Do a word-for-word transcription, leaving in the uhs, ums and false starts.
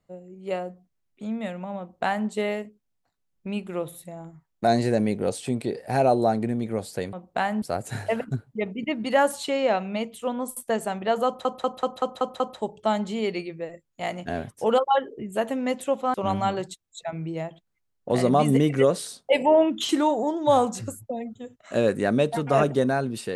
Ya bilmiyorum ama bence Migros ya. Bence de Migros. Çünkü her Allah'ın günü Migros'tayım Ama Ben zaten. evet ya bir de biraz şey ya metro nasıl desem biraz daha tat tat tat tat tat tat toptancı yeri gibi. Yani Evet. oralar zaten metro falan Hı hı. restoranlarla çalışan bir yer. O Yani zaman biz de Migros. eve on kilo un mu alacağız sanki? Evet ya, metro daha Evet. genel bir şey.